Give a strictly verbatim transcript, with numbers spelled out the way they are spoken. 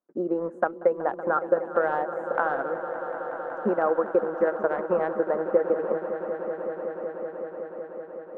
eating something that's not good for us. Um, you know, we're getting germs on our hands, and then they're getting